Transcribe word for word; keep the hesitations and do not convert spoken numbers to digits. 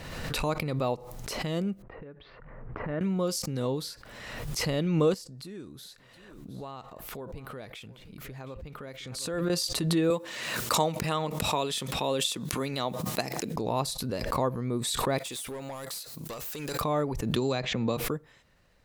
We're talking about ten tips, ten must-knows, ten must-dos for paint correction. If you have a paint correction service to do, compound, polish, and polish to bring out back the gloss to that car, remove scratches, swirl marks, buffing the car with a dual action buffer.